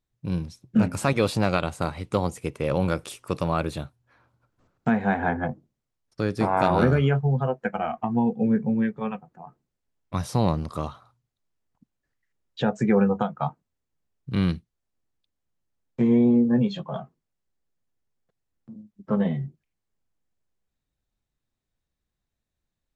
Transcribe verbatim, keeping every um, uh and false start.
うん。なんかうん。作業しながらさ、ヘッドホンつけて音楽聴くこともあるじゃん。はいはいはいはい。そういう時ああ、俺がイかな。ヤホン派だったから、あんま思い、思い浮かばなかったわ。あ、そうなのか。じゃあ次俺のターンか。うん。えー、何にしようかな。えっとね、